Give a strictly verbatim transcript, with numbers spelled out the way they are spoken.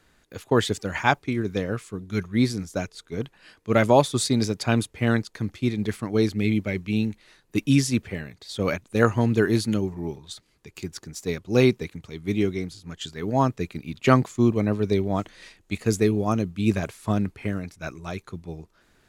Of course, if they're happier there for good reasons, that's good. But what I've also seen is at times parents compete in different ways, maybe by being the easy parent. So at their home, there is no rules. The kids can stay up late. They can play video games as much as they want. They can eat junk food whenever they want because they want to be that fun parent, that likable